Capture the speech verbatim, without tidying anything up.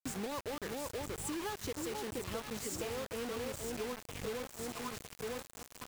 More orders. More orders. See how ShipStation can help you to scale and your, your, your, your, your, your